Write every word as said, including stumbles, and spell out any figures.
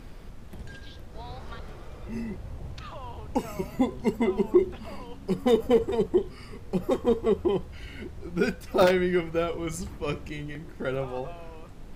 The timing of that was fucking incredible.